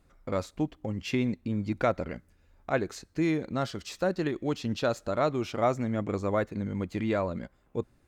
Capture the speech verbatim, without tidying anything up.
растут ончейн-индикаторы. Алекс, ты наших читателей очень часто радуешь разными образовательными материалами. Вот